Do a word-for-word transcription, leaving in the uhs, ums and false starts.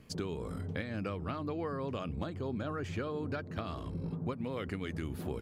store and around the world on Mike O'Mara Show dot com. What more can we do for you?